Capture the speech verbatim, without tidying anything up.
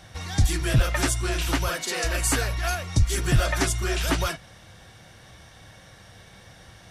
Kimela pheskwethu batshela kusasa, kimela pheskwethu.